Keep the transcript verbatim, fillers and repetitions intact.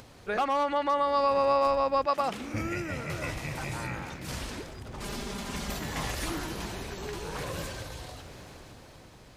Vamos, vamos, vamos, vamos, vamos, vamos, vamos, vamos.